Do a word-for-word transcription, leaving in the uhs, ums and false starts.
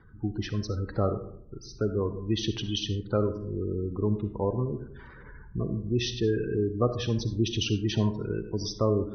pół tysiąca hektarów. Z tego dwieście trzydzieści hektarów gruntów ornych, no i dwa tysiące dwieście sześćdziesiąt pozostałych